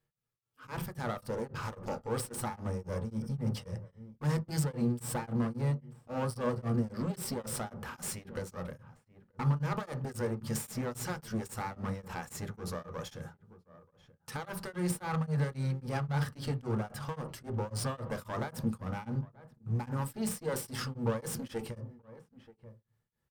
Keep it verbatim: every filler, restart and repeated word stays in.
حرف طرفدارای پرپاقرص سرمایه‌داری اینه که باید بذاریم سرمایه آزادانه روی سیاست تأثیر بذاره، اما نباید بذاریم که سیاست روی سرمایه تأثیر گذار باشه. طرفدارای سرمایه‌داری میگن وقتی که دولت‌ها توی بازار دخالت میکنن، منافع سیاسیشون باعث میشه که